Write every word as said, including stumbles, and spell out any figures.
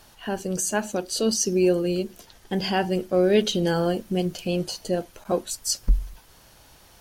having suffered so severely and having originally maintained their posts.